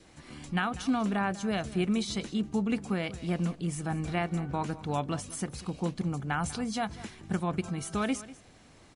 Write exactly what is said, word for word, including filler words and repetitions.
Naučno obrađuje, afirmiše i publikuje jednu izvanrednu bogatu oblast srpskog kulturnog nasleđa, prvobitno istorijsko,